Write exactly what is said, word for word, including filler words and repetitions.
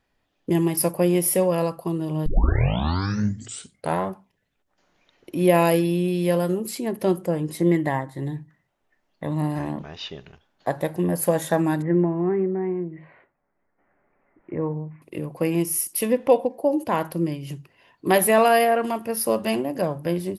Minha mãe só conheceu ela quando ela tá. E aí ela não tinha tanta intimidade, né? Ah, Ela imagino. até começou a chamar de mãe, mas eu, eu conheci, tive pouco contato mesmo. Mas ela era uma pessoa bem legal, bem gente